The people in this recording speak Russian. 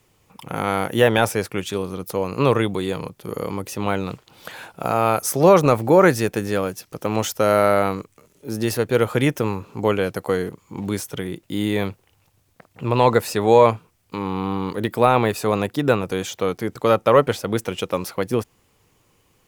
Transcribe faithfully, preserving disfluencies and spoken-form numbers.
Я мясо исключил из рациона. Ну, рыбу ем вот максимально. Сложно в городе это делать, потому что здесь, во-первых, ритм более такой быстрый, и много всего, м, рекламы и всего накидано, то есть что ты куда-то торопишься, быстро что там схватил.